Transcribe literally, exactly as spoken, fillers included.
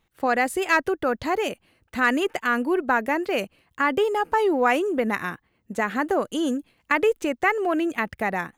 ᱯᱷᱚᱨᱟᱥᱤ ᱟᱹᱛᱩ ᱴᱚᱴᱷᱟᱨᱮ ᱛᱷᱟᱹᱱᱤᱛ ᱟᱝᱜᱩᱨ ᱵᱟᱜᱟᱱ ᱨᱮ ᱟᱹᱰᱤ ᱱᱟᱯᱟᱭ ᱳᱣᱟᱭᱤᱱ ᱵᱮᱱᱟᱜᱼᱟ ᱡᱟᱦᱟᱸ ᱫᱚ ᱤᱧ ᱟᱹᱰᱤ ᱪᱮᱛᱟᱱ ᱢᱚᱱᱮᱧ ᱟᱴᱠᱟᱨᱟ ᱾